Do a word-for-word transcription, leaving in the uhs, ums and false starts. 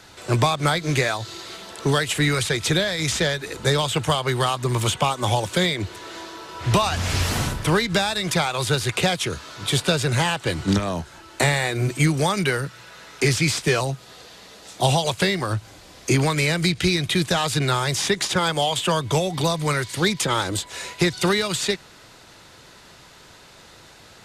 And Bob Nightingale, who writes for U S A Today, said they also probably robbed him of a spot in the Hall of Fame. But three batting titles as a catcher just doesn't happen. No. And you wonder, is he still a Hall of Famer? He won the M V P in two thousand nine, six-time All-Star, Gold Glove winner three times, hit three oh six